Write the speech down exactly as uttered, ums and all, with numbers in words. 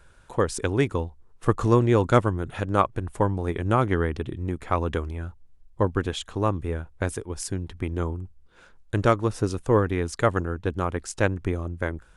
of course illegal, for colonial government had not been formally inaugurated in New Caledonia, or British Columbia as it was soon to be known, and Douglas's authority as governor did not extend beyond Vancouver.